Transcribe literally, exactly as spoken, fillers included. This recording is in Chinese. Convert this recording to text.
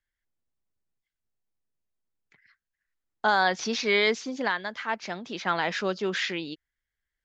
呃，其实新西兰呢，它整体上来说就是一